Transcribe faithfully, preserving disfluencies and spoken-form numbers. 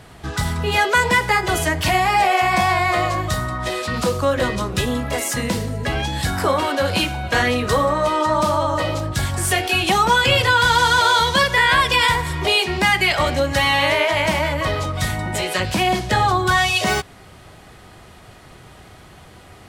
山形の酒心も満たすこの一杯を酒酔いの綿毛みんなで踊れ地酒とワイン